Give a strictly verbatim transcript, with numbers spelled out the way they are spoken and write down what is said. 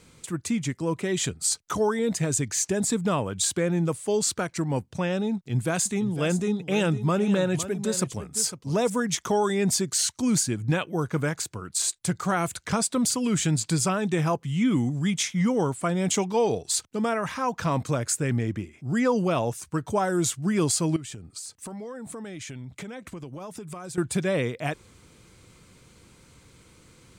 strategic locations. Corient has extensive knowledge spanning the full spectrum of planning, investing, investing lending, lending, and money and management, money disciplines. management disciplines. Leverage Corient's exclusive network of experts to craft custom solutions designed to help you reach your financial goals, no matter how complex they may be. Real wealth requires real solutions. For more information, connect with a wealth advisor today at